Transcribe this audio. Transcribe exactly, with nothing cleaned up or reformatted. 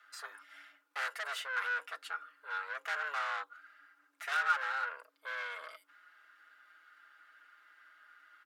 있어요. 네, 들으시면 했겠죠. 어, 일단은 뭐 드라마는 이